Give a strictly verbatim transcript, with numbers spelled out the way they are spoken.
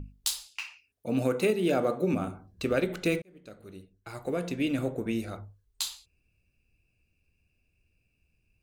Omu hoteri y'abaguma tibari kuteeka ebitakuri ahakuba tibiineho kubiiha.